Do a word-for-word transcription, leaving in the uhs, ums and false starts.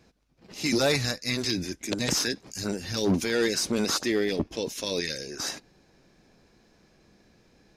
He later entered the Knesset and held various ministerial portfolios.